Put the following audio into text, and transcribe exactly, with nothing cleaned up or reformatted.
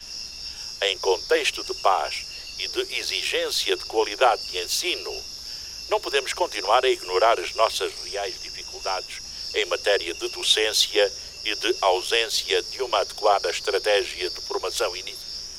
Em contexto de paz e de exigência de qualidade de ensino, não podemos continuar a ignorar as nossas reais dificuldades em matéria de docência e de ausência de uma adequada estratégia de formação inicial.